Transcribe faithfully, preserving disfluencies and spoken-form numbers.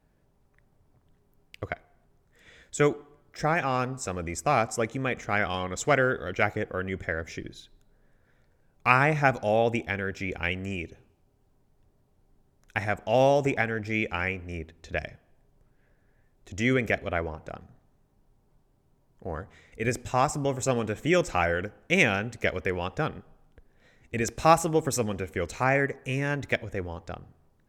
Okay. So try on some of these thoughts like you might try on a sweater or a jacket or a new pair of shoes. I have all the energy I need. I have all the energy I need today to do and get what I want done. Or, it is possible for someone to feel tired and get what they want done. It is possible for someone to feel tired and get what they want done.